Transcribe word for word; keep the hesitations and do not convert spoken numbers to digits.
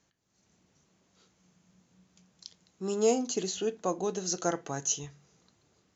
меня интересует погода в закарпатье